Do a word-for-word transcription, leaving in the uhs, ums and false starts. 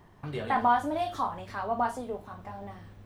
แต่บอสไม่ได้ขอนี่ค่ะว่าบอสจะดูความก้าวหน้า